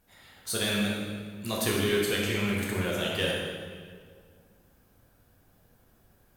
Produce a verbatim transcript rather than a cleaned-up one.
Så det är en naturlig utveckling om ni förstår vad jag tänker.